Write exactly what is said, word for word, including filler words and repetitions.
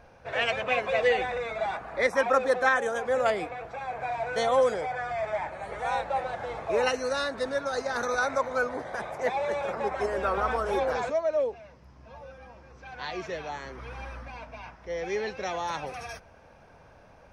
Espérate, espérate, David. Es el propietario, míralo ahí. De owner. Y el ayudante, míralo allá, rodando con el bus. Transmitiendo, hablamos ahorita. Súbelo. Ahí se van. Que vive el trabajo.